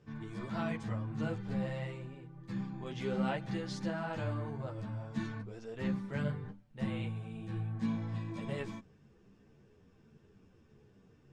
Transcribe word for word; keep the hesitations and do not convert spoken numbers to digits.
You hide from the pain. Would you like to start over with a different name? And if